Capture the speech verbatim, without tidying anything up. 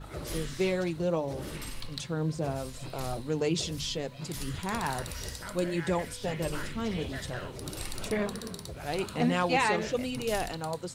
there's very little in terms of uh, relationship to be had when you don't spend any time with each other. True. Right? And, and now yeah, with social media and all this